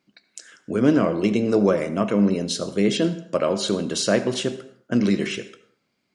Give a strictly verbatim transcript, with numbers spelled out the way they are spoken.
Women are leading the way not only in salvation, but also in discipleship and leadership.